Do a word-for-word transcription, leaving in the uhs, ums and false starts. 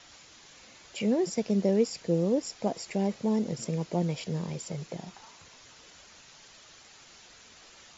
Jurong Secondary School, Sports Drive one and Singapore National Eye Centre.